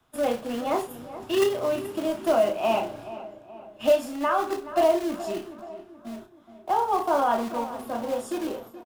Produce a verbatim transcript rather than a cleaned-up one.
letrinhas e o escritor é Reginaldo Prandi. Eu vou falar um pouco sobre este livro.